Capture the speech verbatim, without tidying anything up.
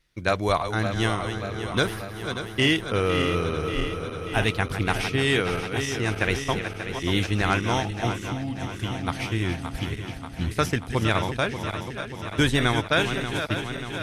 d'avoir un lien neuf et euh, avec un prix marché euh, assez intéressant et généralement en dessous du prix marché du privé. Donc ça c'est le premier avantage. Deuxième avantage, c'est